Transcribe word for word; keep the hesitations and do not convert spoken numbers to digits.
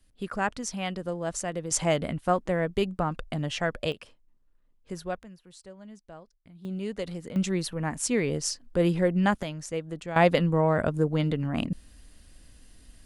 He clapped his hand to the left side of his head and felt there a big bump and a sharp ache. His weapons were still in his belt, and he knew that his injuries were not serious, but he heard nothing save the drive and roar of the wind and rain.